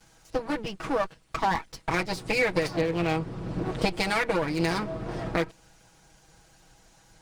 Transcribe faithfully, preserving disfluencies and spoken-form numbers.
the would-be crook caught. I just fear that they're going to kick in our door, you know? Or